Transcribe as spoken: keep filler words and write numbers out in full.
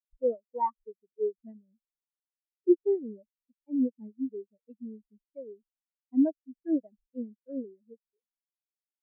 still flashes of old memory. Too curious, if any of my readers are ignorant and curious, I must refer them to Anne's earlier history.